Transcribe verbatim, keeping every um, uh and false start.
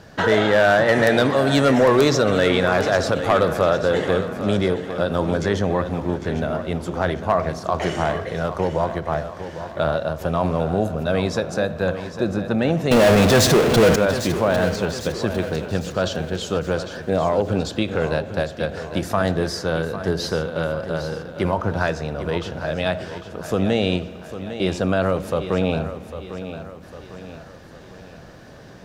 They, uh, and, and even more recently, you know, as, as a part of uh, the, the media uh, organization working group in, uh, in Zuccotti Park, it's Occupy, you know, global Occupy uh, phenomenal movement. I mean, it's, it's that the, the, the main thing, I mean, just to, to address, before I answer specifically Tim's question, just to address, you know, our open speaker that, that uh, defined this, uh, this uh, uh, democratizing innovation. I mean, I, for me, it's a matter of uh, bringing